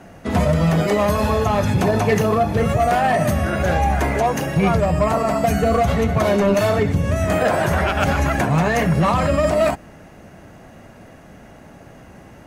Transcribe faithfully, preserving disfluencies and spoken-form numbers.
की जरूरत नहीं पड़ा है, कपड़ा लत्ता की जरूरत नहीं पड़ा, नंगरा नहीं झाड़ लो।